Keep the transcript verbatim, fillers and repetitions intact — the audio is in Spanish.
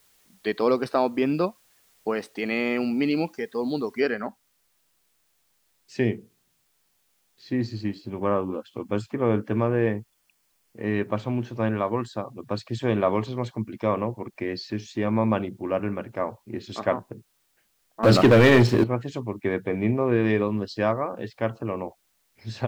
de todo lo que estamos viendo, pues tiene un mínimo que todo el mundo quiere, ¿no? Sí, sí, sí, sí, sin lugar a dudas. Lo que pasa es que lo del tema de... eh, pasa mucho también en la bolsa. Lo que pasa es que eso en la bolsa es más complicado, ¿no? Porque eso se llama manipular el mercado y eso es Ajá, cárcel. Lo que pasa es que anda. también es, es gracioso porque dependiendo de dónde se haga, es cárcel o no.